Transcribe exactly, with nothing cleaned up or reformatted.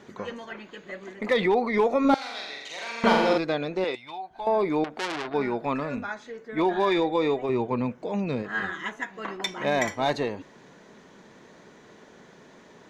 이거. 이게 먹으니까 배불러. 그러니까 요 요것만 계란은 안 넣어도 되는데 요거 요거 요거 요거는 요거 요거 요거 요거는 꼭 넣어야 돼. 아, 아삭거리고 많이. 예, 맞아요.